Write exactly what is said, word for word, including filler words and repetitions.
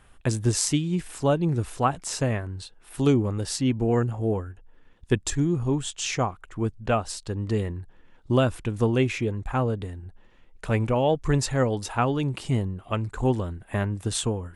As the sea, flooding the flat sands, flew on the sea-borne horde, the two hosts shocked with dust and din, left of the Latian paladin, clanged all Prince Harold's howling kin on Colan and the sword.